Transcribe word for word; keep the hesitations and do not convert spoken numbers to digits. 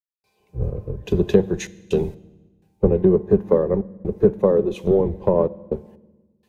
uh, to the temperature. And when I do a pit fire, and I'm going to pit fire this one pot